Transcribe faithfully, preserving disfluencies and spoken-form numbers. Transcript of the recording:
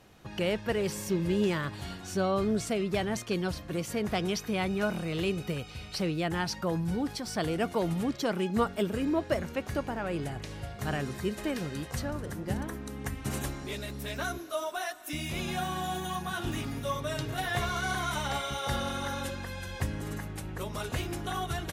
¡Qué presumía! Son sevillanas que nos presentan este año Relente. Sevillanas con mucho salero, con mucho ritmo, el ritmo perfecto para bailar. Para lucirte, lo dicho, venga. Viene estrenando vestido, lo más lindo del real, lo más lindo del